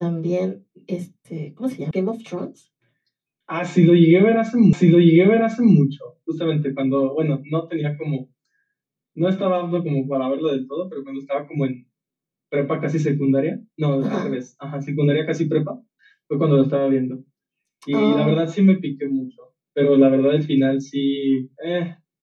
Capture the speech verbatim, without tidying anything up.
También, este, ¿cómo se llama? Game of Thrones. Ah, sí lo llegué a ver hace, mu- sí lo llegué a ver hace mucho, justamente cuando, bueno, no tenía como, no estaba apto como para verlo del todo, pero cuando estaba como en prepa casi secundaria, no, al Ajá. revés, ajá, secundaria casi prepa, fue cuando lo estaba viendo. Y la verdad Oh, sí me piqué mucho, pero la verdad el final sí, eh.